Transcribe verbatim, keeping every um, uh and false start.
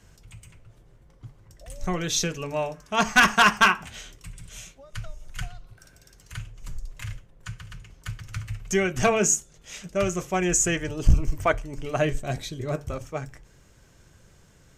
Holy shit, Lamar. What the fuck? Dude, that was that was the funniest save in fucking life actually. What the fuck?